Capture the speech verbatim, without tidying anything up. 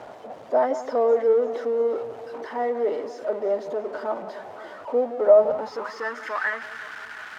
Dice told Rue to tie race against the Count, who brought a successful